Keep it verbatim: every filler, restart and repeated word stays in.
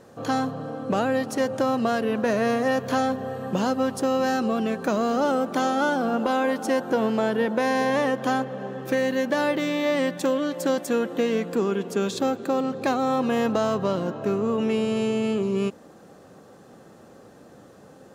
বাড়ছে তোমার ব্যথা, ভাবছো এমন কথা, বাড়ছে তোমার ব্যথা, ফের দাঁড়িয়ে চলছো ছুটে করছো সকল কামে বাবা তুমি।